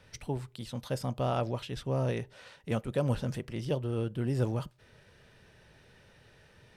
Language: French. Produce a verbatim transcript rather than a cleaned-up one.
Je trouve qu'ils sont très sympas à avoir chez soi et, et en tout cas, moi, ça me fait plaisir de, de les avoir.